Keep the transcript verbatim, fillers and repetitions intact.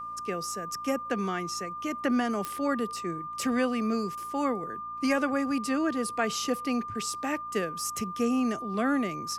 skill sets, get the mindset, get the mental fortitude to really move forward. The other way we do it is by shifting perspectives to gain learnings.